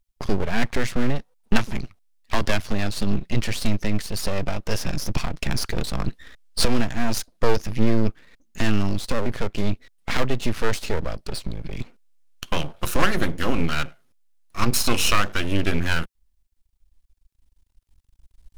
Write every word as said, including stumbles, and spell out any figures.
clue what actors were in it. Nothing. I'll definitely have some interesting things to say about this as the podcast goes on. So I want to ask both of you, and I'll start with Cookie. How did you first hear about this movie? Oh, before I even go in that, I'm still shocked that you didn't have